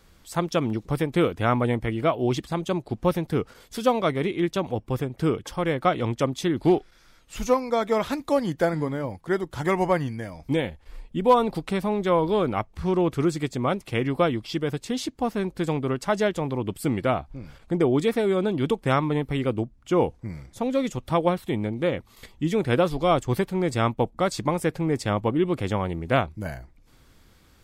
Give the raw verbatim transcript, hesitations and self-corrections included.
삼 점 육 퍼센트, 대한번영 폐기가 오십삼 점 구 퍼센트, 수정가결이 일 점 오 퍼센트, 철회가 영 점 칠구. 수정가결 한 건이 있다는 거네요. 그래도 가결 법안이 있네요. 네. 이번 국회 성적은 앞으로 들으시겠지만 계류가 육십에서 칠십 퍼센트 정도를 차지할 정도로 높습니다. 음. 근데 오재세 의원은 유독 대한번영 폐기가 높죠. 음. 성적이 좋다고 할 수도 있는데 이 중 대다수가 조세특례 제한법과 지방세 특례 제한법 일부 개정안입니다. 네.